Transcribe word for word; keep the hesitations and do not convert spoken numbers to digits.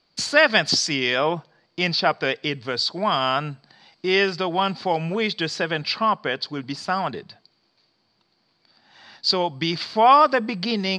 seventh seal in chapter eight, verse one, is the one from which the seven trumpets will be sounded. So before the beginning